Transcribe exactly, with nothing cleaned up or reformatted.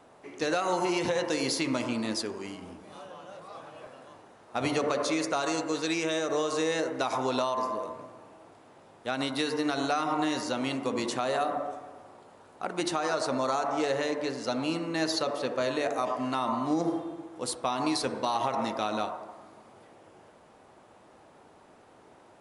इब्तिदा हुई है तो इसी महीने से हुई। अभी जो पच्चीस तारीख गुजरी है रोज़े दहवुल अर्ज़, यानी जिस दिन अल्लाह ने ज़मीन को बिछाया, और बिछाया से मुराद ये है कि ज़मीन ने सबसे पहले अपना मुंह उस पानी से बाहर निकाला।